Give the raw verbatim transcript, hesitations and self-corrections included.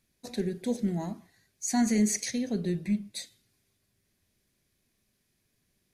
le tournoi sans inscrire de but.